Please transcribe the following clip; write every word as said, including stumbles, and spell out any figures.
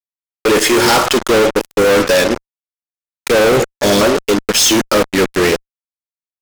But if you have to go before then, go on in pursuit of your dream.